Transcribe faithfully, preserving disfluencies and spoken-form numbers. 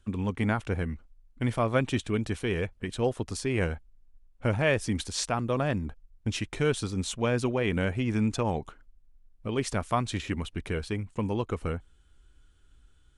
and I'm looking after him, and if I ventures to interfere, it's awful to see her. Her hair seems to stand on end, and she curses and swears away in her heathen talk. At least I fancy she must be cursing, from the look of her.